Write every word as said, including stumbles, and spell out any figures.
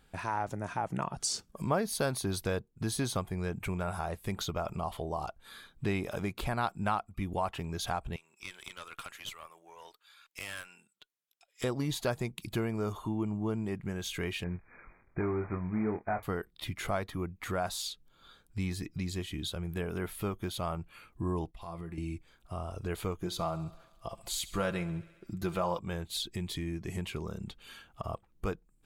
the have and the have-nots. My sense is that this is something that Jung Dan-hai thinks about an awful lot. They they cannot not be watching this happening in, in other countries around the world. And at least I think during the Hu and Wen administration, there was a real effort to try to address these these issues. I mean, their their focus on rural poverty, uh, their focus on uh, spreading developments into the hinterland. Uh, but